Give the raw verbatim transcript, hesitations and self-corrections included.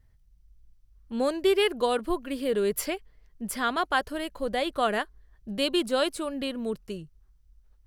মন্দিরের গর্ভগৃহে রয়েছে ঝামা পাথরে খোদাই করা দেবী জয়চণ্ডীর মূর্তি।